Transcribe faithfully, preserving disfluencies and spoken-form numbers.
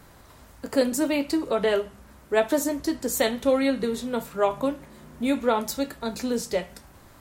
A conservative Odell represented the senatorial division of Raccoon, New Brunswick until his death.